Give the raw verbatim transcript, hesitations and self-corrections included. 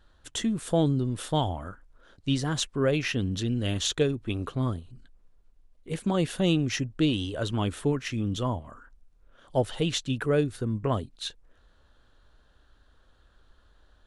Too fond and far, these aspirations in their scope incline. If my fame should be, as my fortunes are, of hasty growth and blight,